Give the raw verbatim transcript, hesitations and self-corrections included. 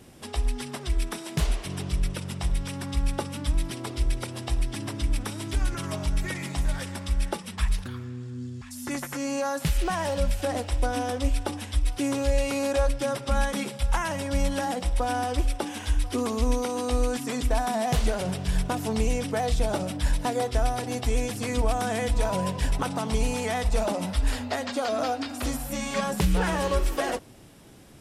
Your smile affect me. The way you rock your body, I will like Bobby. Ooh, sister, enjoy. My for me pressure. I get all the things you want, enjoy. My for me, enjoy, enjoy. See, your smile affect.